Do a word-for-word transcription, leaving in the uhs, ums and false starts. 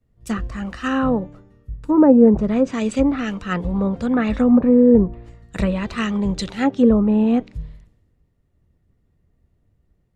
จากทางเข้าผู้มาเยือนจะได้ใช้เส้นทางผ่านอุโมงค์ต้นไม้ร่มรื่นระยะทาง หนึ่งจุดห้า กิโลเมตร